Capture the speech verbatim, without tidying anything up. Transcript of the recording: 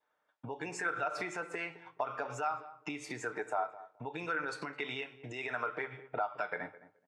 Booking सिर्फ दस फीसद से और कब्जा तीस फीसद के साथ। बुकिंग और इन्वेस्टमेंट के लिए दिए गए नंबर पे राब्ता करें।